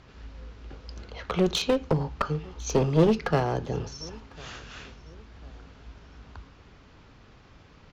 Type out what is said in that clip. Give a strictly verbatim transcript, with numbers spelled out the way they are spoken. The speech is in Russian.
включи окко семейка адамс